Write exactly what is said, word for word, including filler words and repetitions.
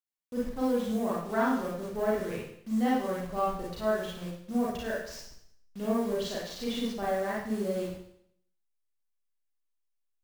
With colors more, groundwork of broidery, never in cloth that Tartars made, nor Turks, nor were such tissues by Arachne laid.